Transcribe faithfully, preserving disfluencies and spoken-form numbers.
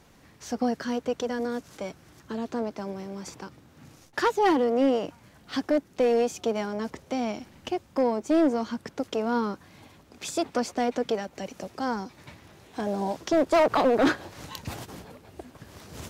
すごい快適だなって改めて思いました。カジュアルに履くっていう意識ではなくて、結構ジーンズを履く時はピシッとしたい時だったりとか、あの緊張感が